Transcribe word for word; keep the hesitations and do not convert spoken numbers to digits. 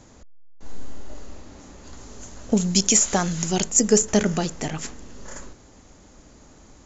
узбекистан дворцы гастарбайтеров